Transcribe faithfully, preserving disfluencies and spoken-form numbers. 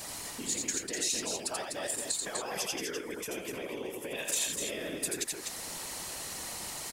using traditional type methods. Now last year we took chemical events and took